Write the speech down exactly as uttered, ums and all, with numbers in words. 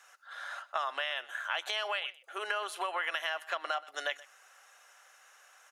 Oh man, I can't wait. Who knows what we're going to have coming up in the next